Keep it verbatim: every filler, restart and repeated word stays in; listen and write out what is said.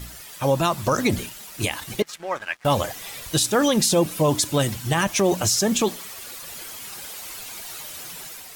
How about burgundy? Yeah, it's more than a color. The Sterling Soap folks blend natural, essential...